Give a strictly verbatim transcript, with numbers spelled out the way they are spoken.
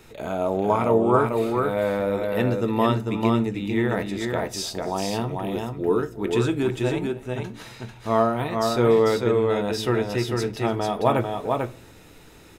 Uh, a lot of work. Uh, work. Uh, end of the month, of the beginning month, of the year, I just year, got slammed with work, which is a good which thing. Is a good thing. All right. All right. So I've so been uh, sort of taking some time out. A lot of, a lot of